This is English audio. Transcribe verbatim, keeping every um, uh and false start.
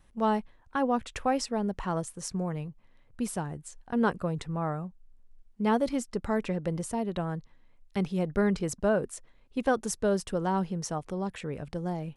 Why, I walked twice around the palace this morning. Besides, I'm not going tomorrow." Now that his departure had been decided on, and he had burned his boats, he felt disposed to allow himself the luxury of delay.